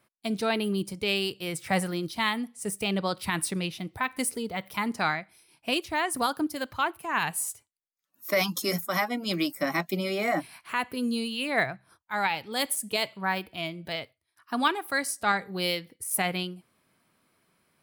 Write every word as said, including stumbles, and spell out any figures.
And joining me today is Tresaline Chan, Sustainable Transformation Practice Lead at Kantar. Hey, Tres, welcome to the podcast. Thank you for having me, Rika. Happy New Year. Happy New Year. All right, let's get right in. But I want to first start with setting